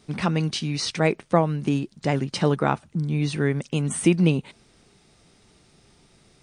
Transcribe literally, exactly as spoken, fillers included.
coming to you straight from the Daily Telegraph newsroom in Sydney.